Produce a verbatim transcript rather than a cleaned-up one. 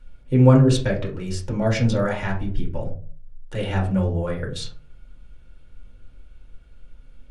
In one respect at least, the Martians are a happy people. They have no lawyers.